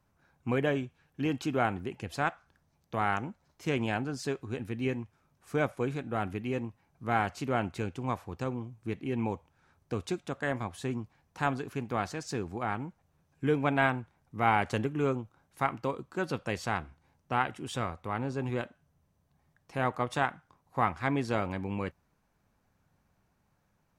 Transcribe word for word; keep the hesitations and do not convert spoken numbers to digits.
Mới đây, Liên chi đoàn Viện Kiểm sát, Tòa án, Thi hành án dân sự huyện Việt Yên phối hợp với huyện đoàn Việt Yên và chi đoàn trường Trung học phổ thông Việt Yên một tổ chức cho các em học sinh tham dự phiên tòa xét xử vụ án Lương Văn An và Trần Đức Lương phạm tội cướp giật tài sản tại trụ sở Tòa án nhân dân huyện. Theo cáo trạng, khoảng hai mươi giờ ngày mười